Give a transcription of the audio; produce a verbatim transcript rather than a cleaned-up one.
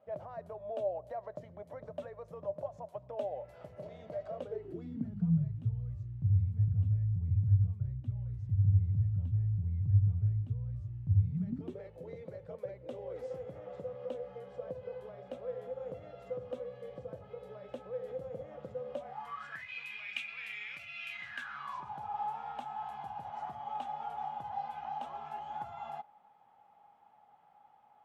Can't hide no more. Guaranteed we bring the flavor so the bus off a door. We make a make, we make a make noise. We make a make, we make a make noise. We make a make, we make a make noise. We make a make, we make a make noise. Inside the place, play. Can I hear somebody inside the place, play? Can I hear somebody inside the place, play?